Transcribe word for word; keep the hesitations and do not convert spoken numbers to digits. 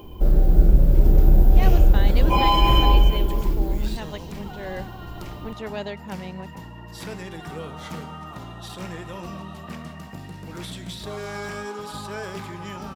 Yeah, it was fine. It was nice and sunny today, which was cool. We have like winter, winter weather coming. With sonner les cloches, sonner donc pour le succès de cette union.